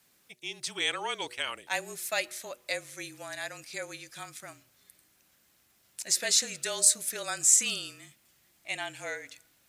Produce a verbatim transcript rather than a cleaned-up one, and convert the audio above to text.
into Anne Arundel County. I will fight for everyone. I don't care where you come from, especially those who feel unseen and unheard.